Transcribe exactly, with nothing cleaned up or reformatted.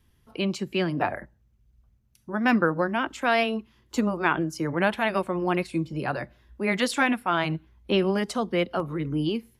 into feeling better. Remember, we're not trying to move mountains here. We're not trying to go from one extreme to the other. We are just trying to find a little bit of relief